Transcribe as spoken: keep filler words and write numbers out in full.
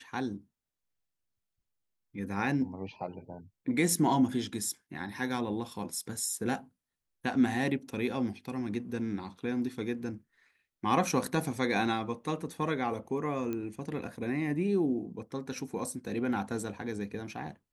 مش حل يا جدعان. ملوش حل فعلا. جسم اه مفيش جسم يعني حاجة على الله خالص، بس لا، لا مهاري بطريقة محترمة جدا، عقلية نظيفة جدا. معرفش، هو اختفى فجأة. أنا بطلت أتفرج على كورة الفترة الأخرانية دي، وبطلت أشوفه أصلا، تقريبا اعتزل حاجة زي كده، مش عارف.